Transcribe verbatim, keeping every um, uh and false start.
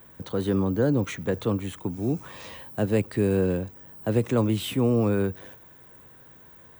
Troisième mandat, donc je suis battante jusqu'au bout, avec, euh, avec l'ambition euh,